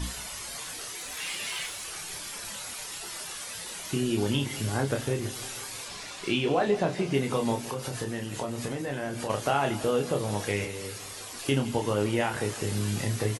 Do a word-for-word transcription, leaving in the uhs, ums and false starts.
Sí, buenísima, alta serie. Y igual es así, tiene como cosas en el. Cuando se meten en el portal y todo eso, como que tiene un poco de viajes en, entre